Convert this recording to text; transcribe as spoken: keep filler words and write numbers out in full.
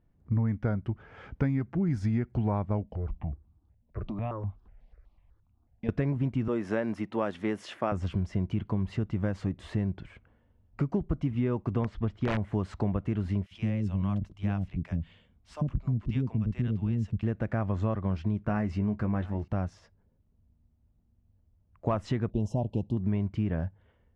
No entanto, tem a poesia colada ao corpo. Portugal. Eu tenho vinte e dois anos e tu às vezes fazes-me sentir como se eu tivesse oitocentos. Que culpa tive eu que Dom Sebastião fosse combater os infiéis ao norte de África, só porque não podia combater a doença que lhe atacava os órgãos genitais e nunca mais voltasse? Quase chego a pensar que é tudo mentira.